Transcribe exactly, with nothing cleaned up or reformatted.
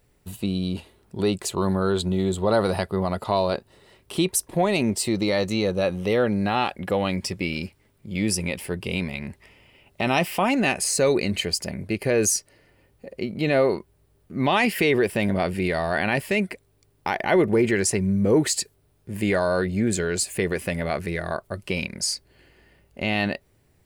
the leaks, rumors, news, whatever the heck we want to call it, keeps pointing to the idea that they're not going to be using it for gaming. And I find that so interesting because, you know, my favorite thing about V R, and I think I, I would wager to say most V R users' favorite thing about V R are games. And